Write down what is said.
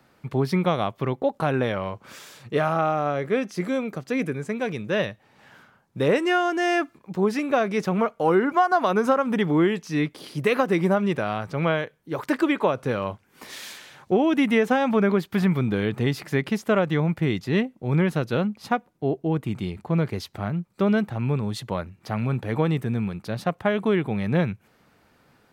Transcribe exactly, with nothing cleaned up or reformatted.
보신각 앞으로 꼭 갈래요. 야, 그 지금 갑자기 드는 생각인데 내년에 보신각이 정말 얼마나 많은 사람들이 모일지 기대가 되긴 합니다. 정말 역대급일 것 같아요. 오오디디에 사연 보내고 싶으신 분들 데이식스의 키스터라디오 홈페이지 오늘 사전 샵 오오디디 코너 게시판 또는 단문 오십 원, 장문 백 원이 드는 문자 샵 팔구일공에는